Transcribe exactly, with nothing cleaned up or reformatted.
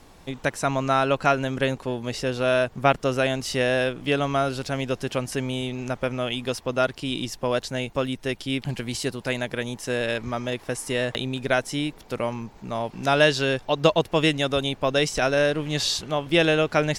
I tak samo na lokalnym rynku myślę, że warto zająć się wieloma rzeczami dotyczącymi na pewno i gospodarki, i społecznej polityki. Oczywiście tutaj na granicy mamy kwestię imigracji, którą no, należy od, do, odpowiednio do niej podejść, ale również no, wiele lokalnych